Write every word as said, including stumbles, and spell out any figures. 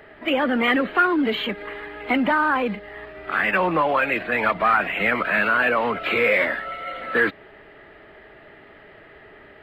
The other man who found the ship and died. I don't know anything about him, and I don't care. There's